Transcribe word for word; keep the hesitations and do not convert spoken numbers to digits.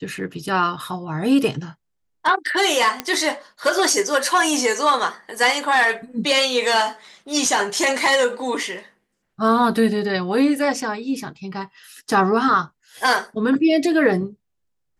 就是比较好玩儿一点的。啊，可以呀，就是合作写作、创意写作嘛，咱一块儿嗯，编一个异想天开的故事。哦，对对对，我也在想异想天开。假如哈，嗯我们编这个人